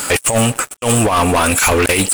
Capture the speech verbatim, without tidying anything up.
颱風中環環球里